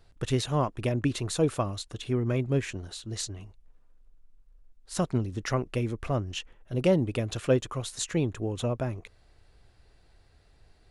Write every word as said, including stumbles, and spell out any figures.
but his heart began beating so fast that he remained motionless, listening. Suddenly the trunk gave a plunge, and again began to float across the stream towards our bank.